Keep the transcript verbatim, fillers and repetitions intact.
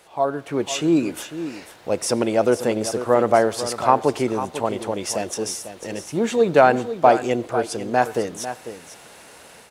harder to achieve. Like so many other things, the coronavirus has complicated the twenty twenty census, and it's usually done by in-person methods.